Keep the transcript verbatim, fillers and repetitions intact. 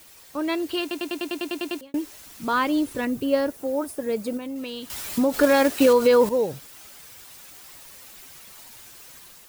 उन्हनि खे ॿारहीं frontier force regiment में मुक़ररु कयो वियो हो।